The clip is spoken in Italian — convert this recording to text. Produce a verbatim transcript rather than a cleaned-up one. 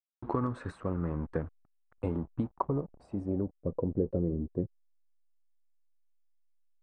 riproducono sessualmente e il piccolo si sviluppa completamente